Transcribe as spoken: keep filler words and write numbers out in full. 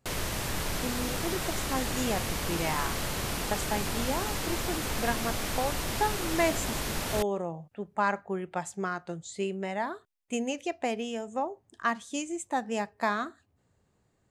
Δημιουργούνται τα σφαγεία του Πειραιά. Τα σφαγεία βρίσκονται στην πραγματικότητα μέσα στον χώρο του πάρκου ρυπασμάτων σήμερα. Την ίδια περίοδο αρχίζει σταδιακά